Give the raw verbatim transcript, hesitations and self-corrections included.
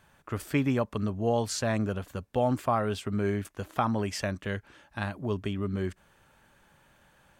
graffiti up on the wall saying that if the bonfire is removed, the family centre uh, will be removed.